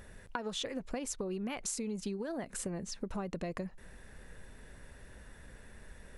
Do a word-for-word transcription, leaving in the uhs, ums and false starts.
I will show the place where we met soon as you will, Excellence, replied the beggar.